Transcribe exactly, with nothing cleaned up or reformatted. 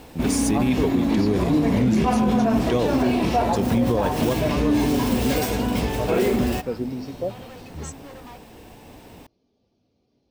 in the city, but we do it in music, so it's dope. So people are like, what? Estación principal.